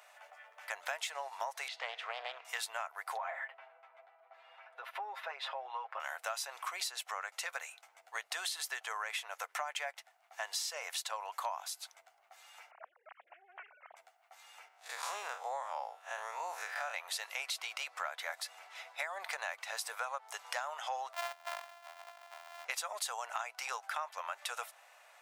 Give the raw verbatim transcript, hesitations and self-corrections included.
Conventional multi-stage reaming is not required. The full-face hole opener thus increases productivity, reduces the duration of the project, and saves total costs. To clean the borehole and remove the cuttings in H D D projects, Heron Connect has developed the downhole. It's also an ideal complement to the